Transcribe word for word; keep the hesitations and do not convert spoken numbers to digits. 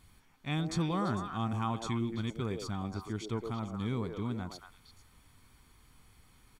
and to learn on how to manipulate sounds if you're still kind of new at doing that.